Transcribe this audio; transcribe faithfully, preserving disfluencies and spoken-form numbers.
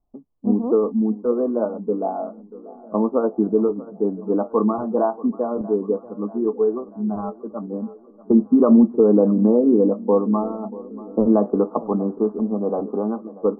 Uh-huh. Mucho, mucho de la, de la, vamos a decir, de los, de, de la forma gráfica de, de hacer los videojuegos, nace también, se inspira mucho del anime y de la forma en la que los japoneses en general crean a sus